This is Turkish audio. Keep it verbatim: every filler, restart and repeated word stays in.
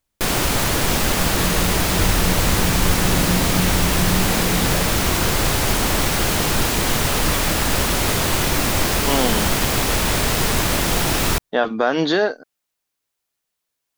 Hmm. Ya bence